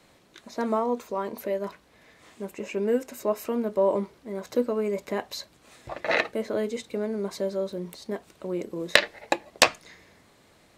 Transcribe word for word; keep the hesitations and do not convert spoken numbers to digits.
It's a mallard flank feather, and I've just removed the fluff from the bottom and I've took away the tips. Basically just come in with my scissors and snip, away it goes.